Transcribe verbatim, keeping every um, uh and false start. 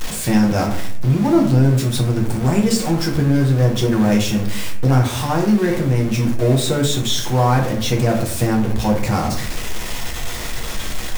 founder, and you want to learn from some of the greatest entrepreneurs of our generation, then I highly recommend you also subscribe and check out the Founder Podcast.